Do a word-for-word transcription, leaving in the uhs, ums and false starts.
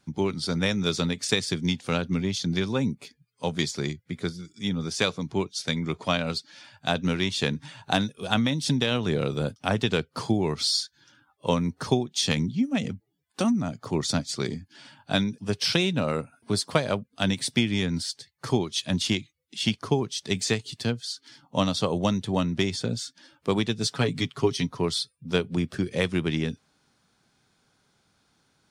importance, and then there's an excessive need for admiration. They link, obviously, because, you know, the self-importance thing requires admiration. And I mentioned earlier that I did a course on coaching. You might have done that course, actually. And the trainer was quite a, an experienced coach, and she she coached executives on a sort of one-to-one basis. But we did this quite good coaching course that we put everybody in.